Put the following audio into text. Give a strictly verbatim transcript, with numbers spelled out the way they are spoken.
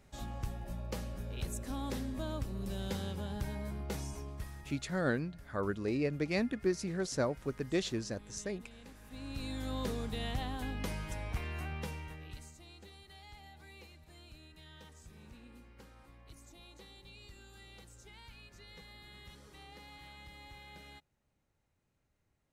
It's calling both of us. She turned hurriedly and began to busy herself with the dishes at the sink.